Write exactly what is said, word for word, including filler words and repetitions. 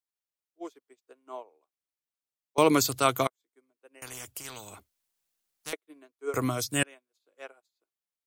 kuusi pilkku nolla. kolmesataakaksikymmentäneljä kiloa. Tekninen tyrmäys neljännessä erässä.